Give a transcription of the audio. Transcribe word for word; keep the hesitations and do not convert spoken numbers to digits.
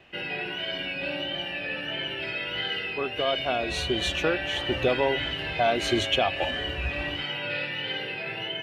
Where God has his church, the devil has his chapel.